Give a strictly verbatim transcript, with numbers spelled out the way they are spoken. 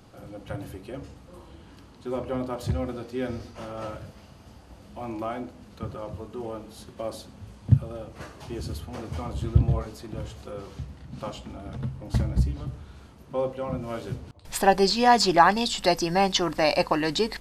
në planifikim. Gjitha planet hapësinore do të jenë online, do të uploadohen sipas edhe pjesës fundit të planit zhvillimor i cili është tash në funksion e sipër, po edhe planet në vazhdim. Strategjia Gjilani, qytet i mençur dhe ekologjik,